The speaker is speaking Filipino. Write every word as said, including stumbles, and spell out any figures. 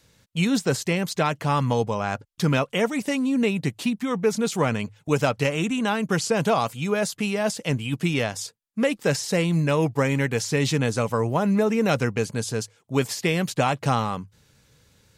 Use the Stamps dot com mobile app to mail everything you need to keep your business running with up to eighty-nine percent off U S P S and U P S. Make the same no-brainer decision as over one million other businesses with Stamps dot com.